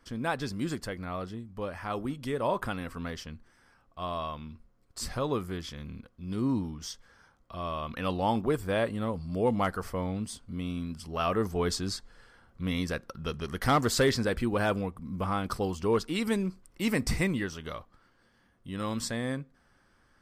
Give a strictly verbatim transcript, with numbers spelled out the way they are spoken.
not just music technology, but how we get all kind of information, um, television, news, um, and along with that, you know, more microphones means louder voices, means that the, the, the conversations that people have behind closed doors, even even ten years ago, you know what I'm saying?